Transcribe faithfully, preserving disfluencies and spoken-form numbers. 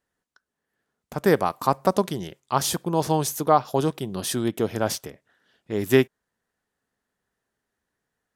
例えば、買った時に圧縮の損失が補助金の収益を減らして、えー、税